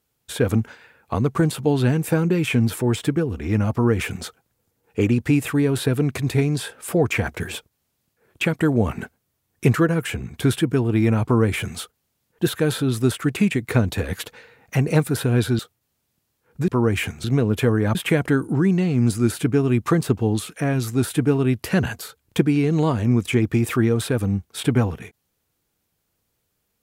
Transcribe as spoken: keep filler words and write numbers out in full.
seven. On the principles and foundations for stability in operations. A D P three oh seven contains four chapters. Chapter one. Introduction to Stability in Operations. Discusses the strategic context and emphasizes the operations military ops. Chapter renames the stability principles as the stability tenets to be in line with J P three oh seven stability.